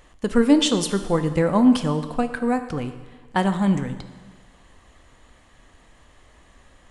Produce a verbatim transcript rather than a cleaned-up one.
The provincials reported their own killed quite correctly, at a hundred.